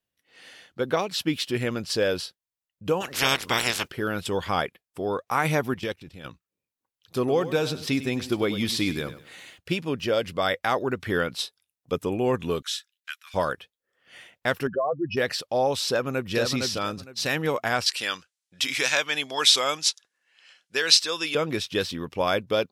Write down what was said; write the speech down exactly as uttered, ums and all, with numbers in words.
But God speaks to him and says, "Don't judge by his appearance or height, for I have rejected him." The Lord doesn't see things the way you see them. People judge by outward appearance, but the Lord looks at the heart. After God rejects all seven of Jesse's sons, Samuel asks him, "Do you have any more sons?" "There is still the youngest," Jesse replied, "but